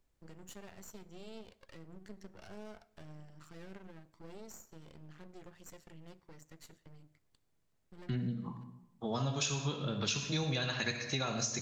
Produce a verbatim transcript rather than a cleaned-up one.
جنوب شرق آسيا دي آه، ممكن تبقى آه، خيار كويس، آه، إن حد يروح يسافر هناك ويستكشف هناك. ولا أنت إيه رأيك؟ م- هو انا بشوف بشوف ليهم يعني حاجات كتير على الانستجرام